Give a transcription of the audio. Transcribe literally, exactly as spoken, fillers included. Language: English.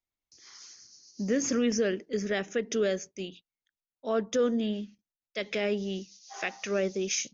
This result is referred to as the Odone-Takagi factorization.